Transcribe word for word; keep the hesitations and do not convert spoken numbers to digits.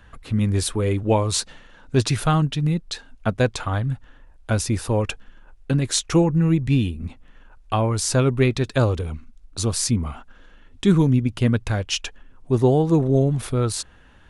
came in this way was that he found in it, at that time, as he thought, an extraordinary being, our celebrated elder, Zosima, to whom he became attached with all the warm first